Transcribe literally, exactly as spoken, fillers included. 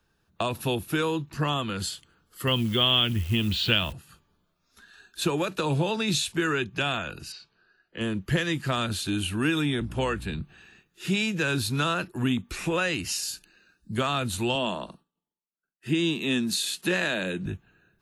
a fulfilled promise from God himself. So what the Holy Spirit does, and Pentecost is really important, he does not replace God's law. He instead